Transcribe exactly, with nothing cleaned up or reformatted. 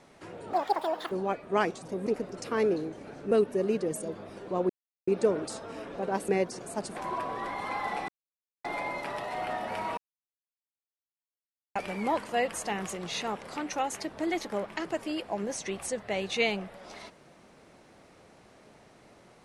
The right, so we think of the timing, mold the leaders, of, well, we, we don't. But as made such a... The mock vote stands in sharp contrast to political apathy on the streets of Beijing.